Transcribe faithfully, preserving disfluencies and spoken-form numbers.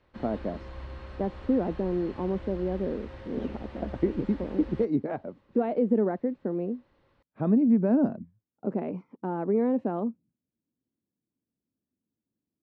podcast. That's true. I've done almost every other podcast. Yeah, you have. Do I? Is it a record for me? How many have you been on? Okay. Uh, Ringer N F L.